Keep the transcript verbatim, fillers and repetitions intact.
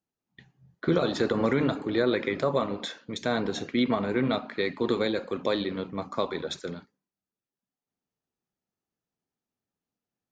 Külalised oma rünnakul jällegi ei tabanud, mis tähendas, et viimane rünnak jäi koduväljakul pallinud makkaabilastele.